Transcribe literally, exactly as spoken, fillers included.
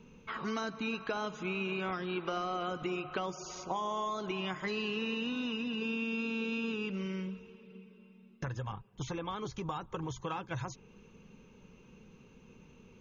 برحمتك في عبادك الصالحين. तर्जमा, तो सुलेमान उसकी बात पर मुस्कुरा कर हंस